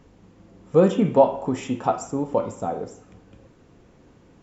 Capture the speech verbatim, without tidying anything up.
Virgie bought Kushikatsu for Isaias